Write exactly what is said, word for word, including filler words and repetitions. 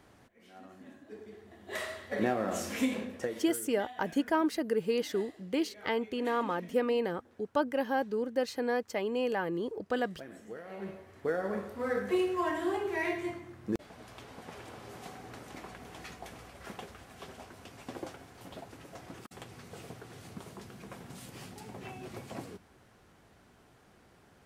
राज्यस्य अधिकांशगृहेषु dish antenna माध्यमेन उपग्रह दूरदर्शन चैनेलानि उपलभ्यन्ते।